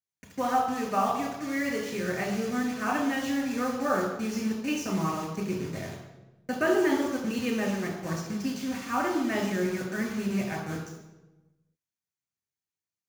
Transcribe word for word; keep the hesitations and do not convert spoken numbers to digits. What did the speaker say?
will help you evolve your career this year as you learn how to measure your worth using the PESO model to get you there. The Fundamentals of Media Measurement course can teach you how to measure your earned media efforts